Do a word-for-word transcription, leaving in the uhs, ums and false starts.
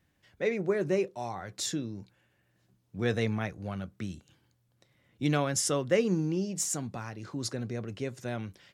maybe where they are to where they might want to be. You know, and so they need somebody who's going to be able to give them